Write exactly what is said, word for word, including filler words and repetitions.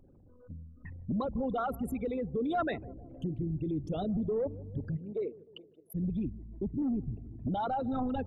मत हो उदास किसी के लिए इस दुनिया में, क्योंकि उनके लिए जान भी दो तो कहेंगे कि जिंदगी इतनी ही थी। नाराज ना होना